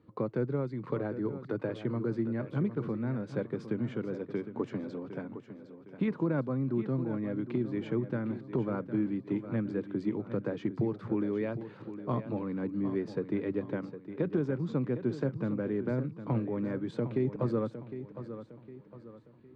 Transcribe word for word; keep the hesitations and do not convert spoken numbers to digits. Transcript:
A Katedra az Inforádió oktatási magazinja, a mikrofonnál a szerkesztő műsorvezető Kocsonya Zoltán. Hét korábban indult angol nyelvű képzése után tovább bővíti nemzetközi oktatási portfólióját a Molnay Nagy Művészeti Egyetem. kétezer-huszonkettő. szeptemberében angol nyelvű szakjait azzal a